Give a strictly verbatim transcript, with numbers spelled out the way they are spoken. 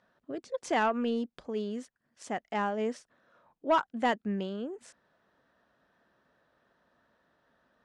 Would you tell me, please, said Alice, what that means?